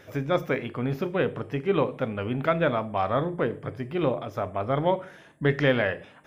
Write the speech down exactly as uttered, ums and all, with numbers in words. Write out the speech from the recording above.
जास्तीत जास्त एकोणीस रुपये प्रति किलो तर नवीन कांद्याला बारा रुपये प्रति किलो असा बाजारभाव भेटलेला आहे।